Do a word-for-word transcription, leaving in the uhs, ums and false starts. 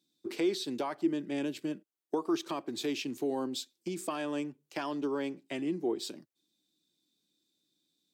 case and document management, workers' compensation forms, e-filing, calendaring, and invoicing.